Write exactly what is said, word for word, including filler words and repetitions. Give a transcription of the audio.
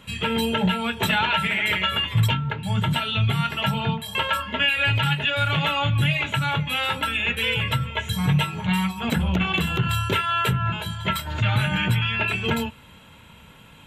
हिंदू हो चाहे मुसलमान हो, मेरे नजरों में सब मेरे संतान हो। चाहे हिंदू